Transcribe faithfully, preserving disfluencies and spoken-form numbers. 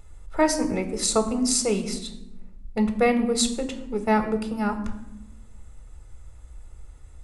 Presently the sobbing ceased, and Ben whispered without looking up,